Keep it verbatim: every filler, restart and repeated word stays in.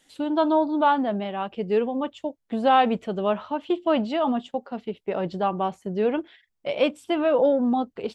Suyunda ne olduğunu ben de merak ediyorum ama çok güzel bir tadı var. Hafif acı ama çok hafif bir acıdan bahsediyorum. E, Etli ve o mak